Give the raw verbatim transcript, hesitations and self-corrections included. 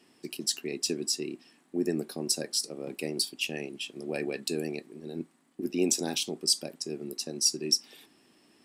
the kids' creativity within the context of a Games for Change and the way we're doing it in an, with the international perspective and the ten cities.